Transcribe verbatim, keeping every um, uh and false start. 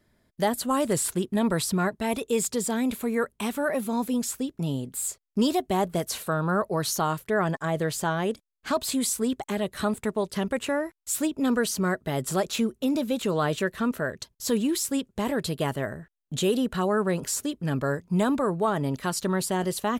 That's why the Sleep Number Smart Bed is designed for your ever-evolving sleep needs. Need a bed that's firmer or softer on either side? Helps you sleep at a comfortable temperature? Sleep Number Smart Beds let you individualize your comfort, so you sleep better together. J D Power ranks Sleep Number number one in customer satisfaction